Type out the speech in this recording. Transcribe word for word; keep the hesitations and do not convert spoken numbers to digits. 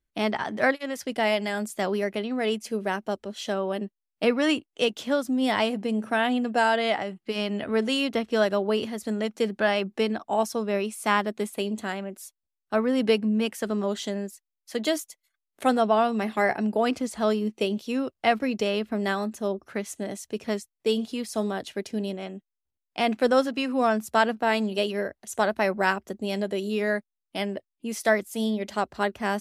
And uh, earlier this week, I announced that we are getting ready to wrap up a show, and it really, it kills me. I have been crying about it. I've been relieved. I feel like a weight has been lifted, but I've been also very sad at the same time. It's a really big mix of emotions. So just from the bottom of my heart, I'm going to tell you thank you every day from now until Christmas, because thank you so much for tuning in. And for those of you who are on Spotify and you get your Spotify Wrapped at the end of the year and you start seeing your top podcasts,